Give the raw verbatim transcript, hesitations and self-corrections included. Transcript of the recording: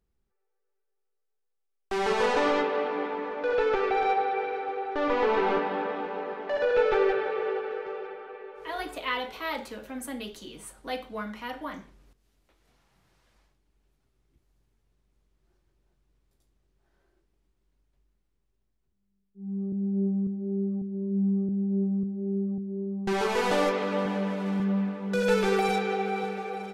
I like to add a pad to it from Sunday Keys, like Warm Pad one.